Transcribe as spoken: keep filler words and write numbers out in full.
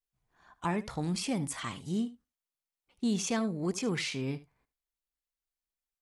儿童炫彩衣，异乡无旧时。